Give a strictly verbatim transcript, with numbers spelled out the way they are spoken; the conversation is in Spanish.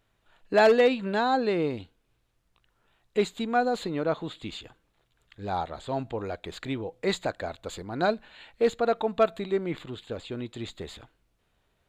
La ley Nale. Estimada señora Justicia, la razón por la que escribo esta carta semanal es para compartirle mi frustración y tristeza.